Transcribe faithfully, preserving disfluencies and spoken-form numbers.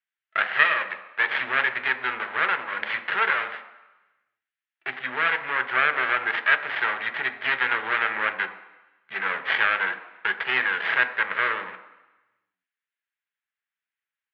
ahead that she wanted to give them the one-on-ones. You could have, if you wanted more drama on this episode, you could have given a one-on-one to, you know, Shauna or Tina, sent them home.